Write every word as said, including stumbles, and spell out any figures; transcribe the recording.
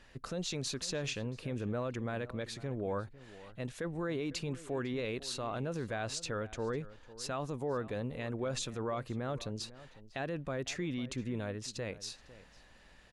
Clinching succession came the melodramatic Mexican War, and February eighteen forty-eight saw another vast territory, south of Oregon and west of the Rocky Mountains, added by a treaty to the United States.